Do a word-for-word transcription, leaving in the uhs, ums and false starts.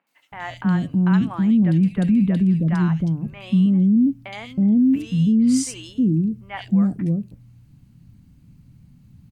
at on, online, w w w dot maine n b c network